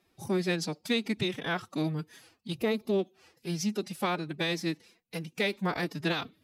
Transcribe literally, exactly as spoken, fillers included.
Gewoon zijn dus al twee keer tegen aangekomen. Je kijkt op en je ziet dat die vader erbij zit en die kijkt maar uit het raam.